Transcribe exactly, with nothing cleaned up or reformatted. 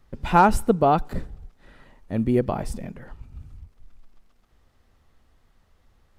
to pass the buck and be a bystander.